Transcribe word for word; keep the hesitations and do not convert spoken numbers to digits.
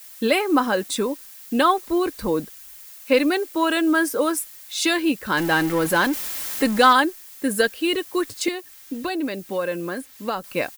لیہہ محل چھُ نو پور تھوٚد ہیٚرمٮ۪ن پورن منٛز اوس شٲہی خاندان روزان تہٕ گان تہٕ ذخیرٕ کُٹھ چھِ بۄنمٮ۪ن پورن منٛز واقعہ۔